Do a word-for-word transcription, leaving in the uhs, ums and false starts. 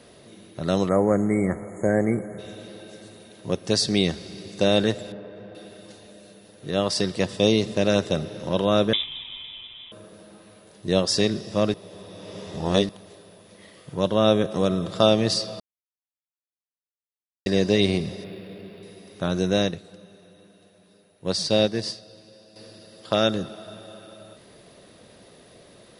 الأمر الأول نية، الثاني والتسمية، الثالث يغسل كفيه ثلاثا، والرابع يغسل فرج وهج، والرابع والخامس يديه بعد ذلك، والسادس خالد